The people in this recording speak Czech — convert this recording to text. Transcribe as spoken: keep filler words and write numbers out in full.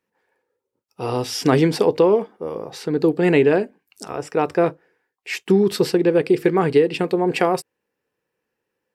A snažím se o to, asi mi to úplně nejde, ale zkrátka čtu, co se kde v jakých firmách děje, když na to mám čas.